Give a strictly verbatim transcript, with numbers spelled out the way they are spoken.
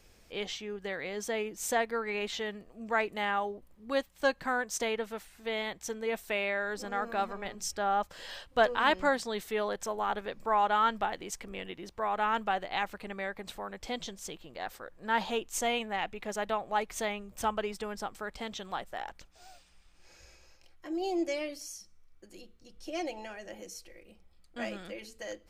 issue. There is a segregation right now with the current state of events and the affairs and mm-hmm. our government and stuff. But mm-hmm. I personally feel it's a lot of it brought on by these communities, brought on by the African Americans for an attention-seeking effort. And I hate saying that because I don't like saying somebody's doing something for attention like that. I mean, there's, you can't ignore the history, right? Mm-hmm. There's the